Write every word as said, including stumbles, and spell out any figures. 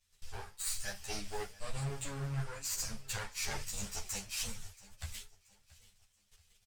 that they were not during arrest and torture in detention.